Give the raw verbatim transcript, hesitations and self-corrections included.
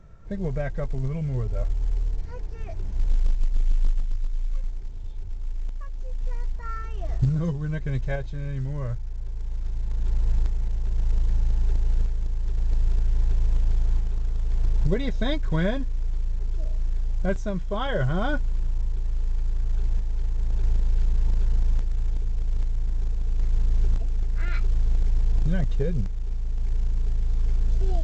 I think we'll back up a little more though. No, we're not going to catch it anymore. What do you think, Quinn? That's some fire, huh? You're not kidding.